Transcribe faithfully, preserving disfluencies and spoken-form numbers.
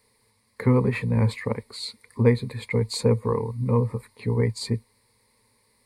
Coalition airstrikes later destroyed several north of Kuwait City.